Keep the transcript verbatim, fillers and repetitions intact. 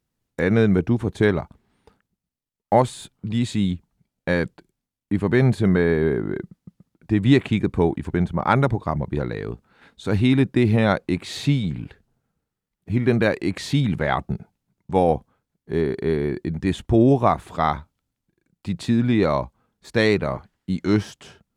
andet end hvad du fortæller, også lige sige, at i forbindelse med det, vi har kigget på, i forbindelse med andre programmer, vi har lavet, så hele det her eksil, hele den der eksilverden, hvor øh, øh, en diaspora fra de tidligere stater i øst